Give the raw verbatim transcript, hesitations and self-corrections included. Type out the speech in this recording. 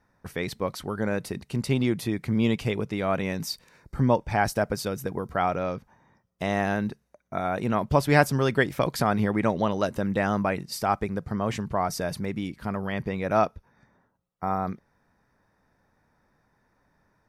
Facebooks. We're going to continue to communicate with the audience, promote past episodes that we're proud of. And, uh, you know, plus we had some really great folks on here. We don't want to let them down by stopping the promotion process, maybe kind of ramping it up. Um,